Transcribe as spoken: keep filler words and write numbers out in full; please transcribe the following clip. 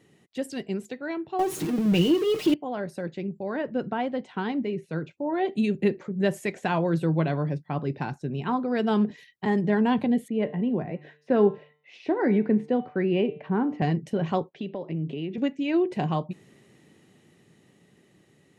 just an Instagram post, maybe people are searching for it, but by the time they search for it, you it, the six hours or whatever has probably passed in the algorithm, and they're not going to see it anyway. So sure, you can still create content to help people engage with you, to help